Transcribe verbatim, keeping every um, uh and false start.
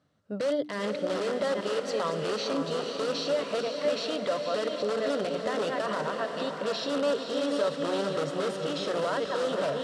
Bill and Melinda Gates foundation की Asia head कृषि doctor पूर्वी मेहता ने कहा कि कृषि में ईज ऑफ डूइंग बिजनेस की शुरुआत हुई है।